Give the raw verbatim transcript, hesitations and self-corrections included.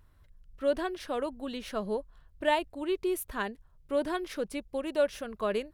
প্রধান সড়কগুলি সহ প্রায় কুড়িটি স্থান প্রধান সচিব পরিদর্শন করেন।